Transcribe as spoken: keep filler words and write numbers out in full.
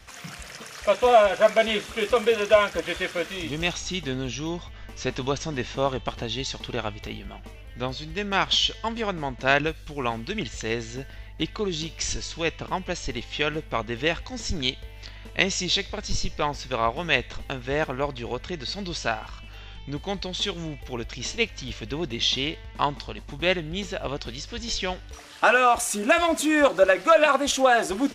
Pas toi, Jean-Bani, je suis tombé dedans quand j'étais petit. Dieu merci, de nos jours, cette boisson d'effort est partagée sur tous les ravitaillements. Dans une démarche environnementale pour l'an deux mille seize, Ecologix souhaite remplacer les fioles par des verres consignés. Ainsi, chaque participant se verra remettre un verre lors du retrait de son dossard. Nous comptons sur vous pour le tri sélectif de vos déchets entre les poubelles mises à votre disposition. Alors, si l'aventure de la Gaule ardéchoise vous